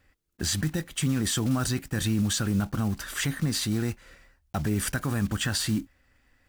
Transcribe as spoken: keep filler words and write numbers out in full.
Zbytek činili soumaři, kteří museli napnout všechny síly, aby v takovém počasí